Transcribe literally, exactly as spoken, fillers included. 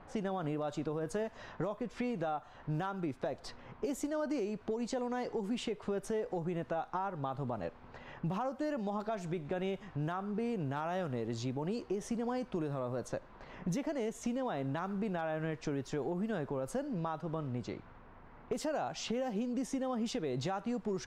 Cinema নির্বাচিত হয়েছে রকেট্রি the Nambi fact. এই সিনেমা দিয়েই পরিচালনায় অভিষেক হয়েছে অভিনেতা আর মাধবনের। ভারতের মহাকাশ বিজ্ঞানী নাম্বি নারায়ণের জীবনী এই সিনেমায় তুলে ধরা হয়েছে, যেখানে সিনেমায় নাম্বি নারায়ণের চরিত্রে অভিনয় করেছেন মাধবন নিজেই। এছাড়া সেরা হিন্দি সিনেমা হিসেবে জাতীয় পুরস্কার